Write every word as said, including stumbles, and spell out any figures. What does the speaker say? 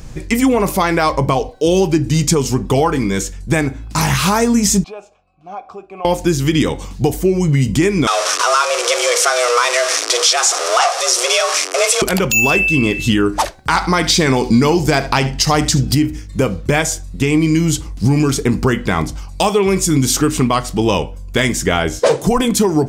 If you want to find out about all the details regarding this, then I highly suggest not clicking off this video. Before we begin though, allow me to give you a friendly reminder to just like this video, and if you end up liking it here at my channel, know that I try to give the best gaming news, rumors, and breakdowns. Other links in the description box below. Thanks, guys. According to